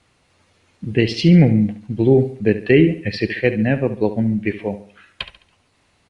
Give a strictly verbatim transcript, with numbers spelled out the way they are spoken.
The Simum blew that day as it had never blown before.